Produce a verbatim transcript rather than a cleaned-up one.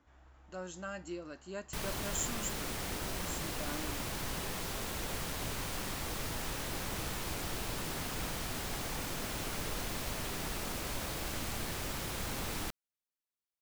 должна делать. Я тебя прошу, что до свидания.